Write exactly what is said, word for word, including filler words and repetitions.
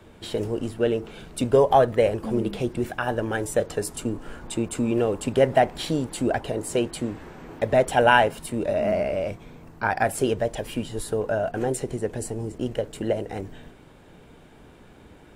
who is willing to go out there and communicate with other mindsetters to to to you know to get that key to, I can say, to a better life, to uh, I, I'd say a better future. So uh, a mindset is a person who's eager to learn and